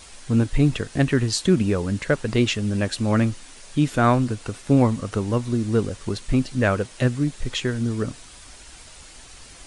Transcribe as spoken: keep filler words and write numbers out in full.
When the painter entered his studio in trepidation the next morning, he found that the form of the lovely Lilith was painted out of every picture in the room.